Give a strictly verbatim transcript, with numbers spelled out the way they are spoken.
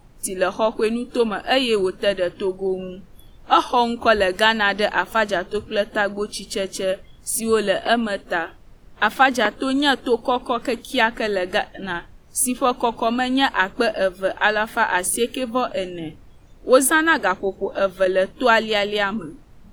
si le xɔ ƒe nutome eye wòte ɖe togo ŋu. Exɔ ŋkɔ le Ghana ɖe afadzato kple tagbo tsitsetse siwo le eme ta. Afadzato nye to kɔkɔ kekeake le Ghana si ƒe kɔkɔme nye akpe eve alafa asieke vɔ ene. Wozãna gaƒoƒo eve le toa lialia me.